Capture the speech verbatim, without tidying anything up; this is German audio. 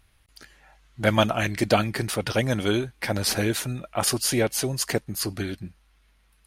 Wenn man einen Gedanken verdrängen will, kann es helfen, Assoziationsketten zu bilden.